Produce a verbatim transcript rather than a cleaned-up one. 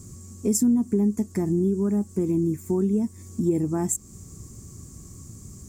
Es una planta carnívora perennifolia y herbácea.